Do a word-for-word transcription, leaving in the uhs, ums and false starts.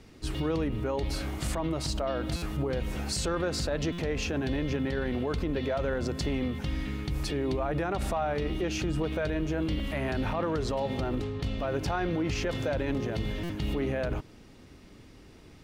It's really built from the start with service, education, and engineering working together as a team to identify issues with that engine and how to resolve them. By the time we shipped that engine, we had